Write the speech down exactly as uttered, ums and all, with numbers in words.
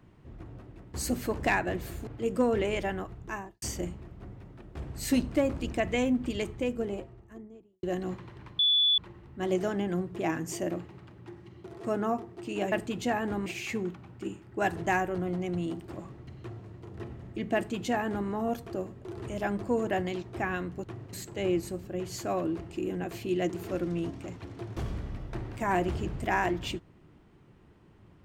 Soffocava il fumo, le gole erano arse, sui tetti cadenti le tegole annerivano, ma le donne non piansero. Con occhi partigiano asciutti guardarono il nemico. Il partigiano morto era ancora nel campo, steso fra i solchi e una fila di formiche, carichi tralci